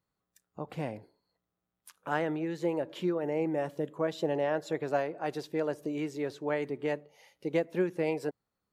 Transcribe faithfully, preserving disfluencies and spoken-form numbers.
Okay. I am using a Q and A method, question and answer, because I, I just feel it's the easiest way to get to get through things. And